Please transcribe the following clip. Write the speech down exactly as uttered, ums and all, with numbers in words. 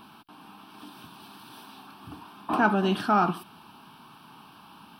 Cafodd ei chorff